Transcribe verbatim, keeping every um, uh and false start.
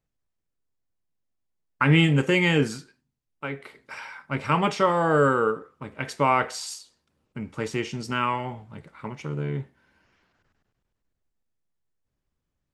I mean, the thing is, like, like how much are like Xbox and PlayStations now? Like, how much are they?